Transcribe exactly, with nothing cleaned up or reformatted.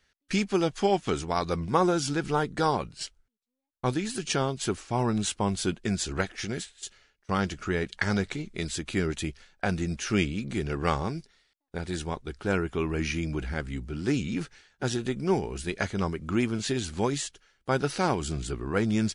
People are paupers while the mullahs live like gods. Are these the chants of foreign-sponsored insurrectionists trying to create anarchy, insecurity, and intrigue in Iran? That is what the clerical regime would have you believe, as it ignores the economic grievances voiced by the thousands of Iranians